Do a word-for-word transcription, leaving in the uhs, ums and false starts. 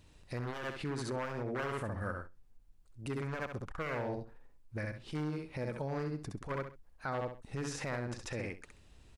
and yet he was going away from her, giving up the pearl that he had only to put out his hand to take.